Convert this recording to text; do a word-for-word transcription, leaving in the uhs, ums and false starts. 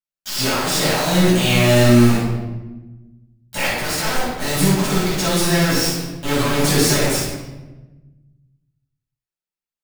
Josh Allen and Dak Prescott. And if you put Jones there as, you know, going into a second